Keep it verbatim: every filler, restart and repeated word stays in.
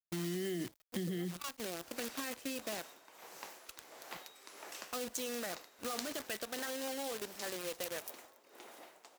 อืมอือฮึภาคเหนือก็เป็นภาคที่แบบเอาจริงๆแบบเราไม่จำเป็นต้องไปนั่งโง่ๆริมทะเลแต่แบบ